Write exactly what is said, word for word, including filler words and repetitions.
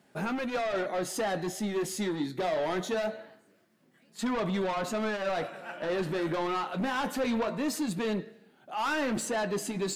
How many of y'all are, are sad to see this series go, aren't you? Two of you are. Some of you are like, hey, it's been going on. Man, I tell you what, this has been, I am sad to see this